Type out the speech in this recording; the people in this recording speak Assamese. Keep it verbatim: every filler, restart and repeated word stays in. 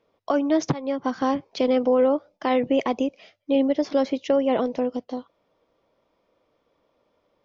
অন্য স্থানীয় ভাষা যেনে বড়ো, কাৰ্বি আদিত নিৰ্মিত চলচ্চিত্ৰও ইয়াৰ অন্তৰ্গত।